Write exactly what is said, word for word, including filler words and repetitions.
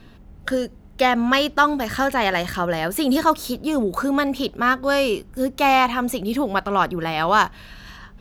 คือแกไม่ต้องไปเข้าใจอะไรเขาแล้วสิ่งที่เขาคิดอยู่คือมันผิดมากเว้ยคือแกทำสิ่งที่ถูกมาตลอดอยู่แล้วอะ